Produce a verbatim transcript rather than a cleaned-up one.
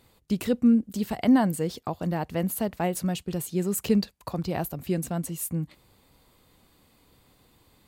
Die Krippen, die verändern sich auch in der Adventszeit, weil zum Beispiel das Jesuskind kommt ja erst am vierundzwanzigsten